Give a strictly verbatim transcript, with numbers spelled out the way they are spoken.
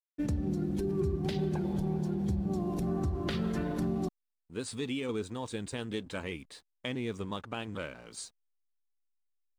This video is not intended to hate any of the mukbangers.